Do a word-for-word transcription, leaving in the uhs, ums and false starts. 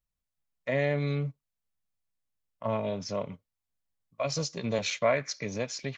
Ähm, also, was ist in der Schweiz gesetzlich